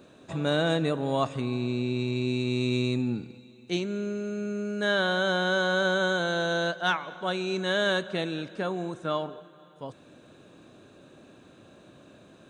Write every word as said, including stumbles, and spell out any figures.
الرحمن الرحيم إنا أعطيناك الكوثر